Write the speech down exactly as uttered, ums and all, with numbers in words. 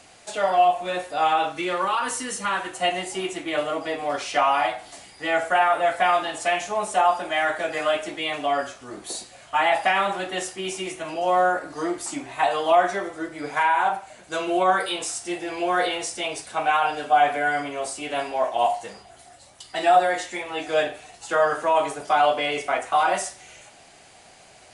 Start off with, uh, the Aranuses have a tendency to be a little bit more shy. They're found, they're found in Central and South America. They like to be in large groups. I have found with this species, the more groups you have, the larger of a group you have, the more, inst the more instincts come out in the vivarium, and you'll see them more often. Another extremely good starter frog is the Phyllobates vittatus.